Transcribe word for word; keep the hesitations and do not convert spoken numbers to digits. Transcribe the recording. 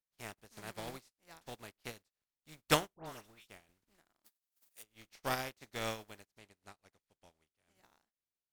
campus, and mm-hmm. I've always yeah. told my kids, you don't go on a weekend. No. You try to go when it's maybe not like a football weekend. Yeah.